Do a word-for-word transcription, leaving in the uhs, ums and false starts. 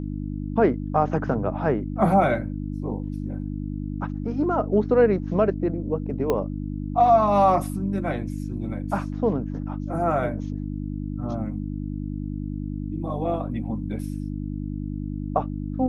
はい。あ、サクさんが。はい。あ、はい。そうですね。あ、今、オーストラリアに住まれてるわけでは、ああ、住んでないです。住んでないであ、す。そうなんですね。あ、そうはい。なんですね。はい。今は日本です。あ、そう